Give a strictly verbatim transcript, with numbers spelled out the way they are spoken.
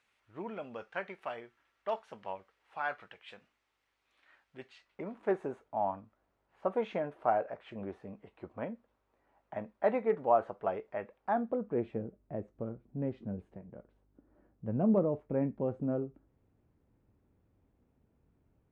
Rule number thirty-five talks about fire protection, which emphasizes on sufficient fire extinguishing equipment and adequate water supply at ample pressure as per national standards. The number of trained personnel